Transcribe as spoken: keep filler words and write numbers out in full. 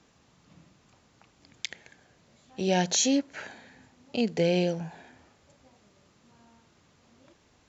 я чип и дейл